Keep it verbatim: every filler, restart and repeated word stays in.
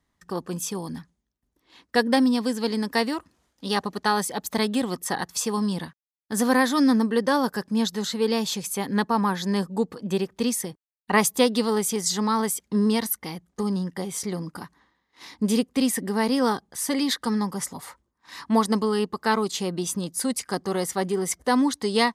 пансиона. Когда меня вызвали на ковер, я попыталась абстрагироваться от всего мира. Заворожённо наблюдала, как между шевелящихся напомаженных губ директрисы растягивалась и сжималась мерзкая тоненькая слюнка. Директриса говорила слишком много слов. Можно было и покороче объяснить суть, которая сводилась к тому, что я